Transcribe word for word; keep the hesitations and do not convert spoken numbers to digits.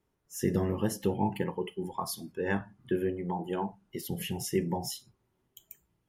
C'est dans le restaurant qu'elle retrouvera son père, devenu mendiant, et son fiancé Bansi.